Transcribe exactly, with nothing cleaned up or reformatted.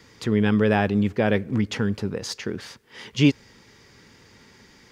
to remember that, and you've got to return to this truth. Jesus